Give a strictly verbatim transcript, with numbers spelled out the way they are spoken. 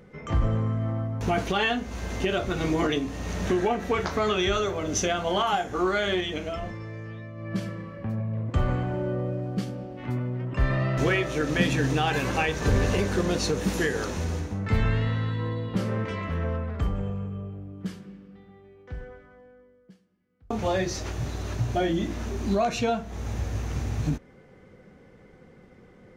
My plan, get up in the morning, put one foot in front of the other one and say, I'm alive, hooray, you know. Waves are measured not in height, but in increments of fear. Someplace, uh, Russia,